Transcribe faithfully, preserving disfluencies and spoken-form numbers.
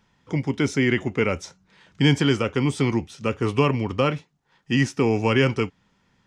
Cum puteți să-i recuperați? Bineînțeles, dacă nu sunt rupți, dacă sunt doar murdari, există o variantă